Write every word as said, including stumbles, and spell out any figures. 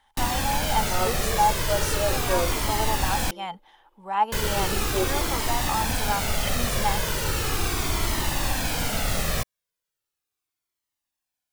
Finally, as Luke's love was filled over the mouse again, Raggedy Ann threw her red arms around the kitten's neck